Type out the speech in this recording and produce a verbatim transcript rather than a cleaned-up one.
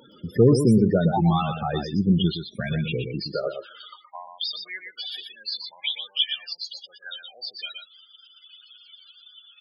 those things have gotten demonetized, even just random jokey stuff. Um, some weird like fitness and martial arts channels and stuff like that have also got